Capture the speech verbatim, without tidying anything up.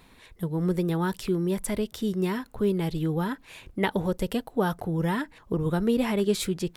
Naguo muthenya wa kiumia tarĩki inya kwĩna riũa na ũhotekeku wa kuura ũrũgamĩire harĩ gĩcunjĩ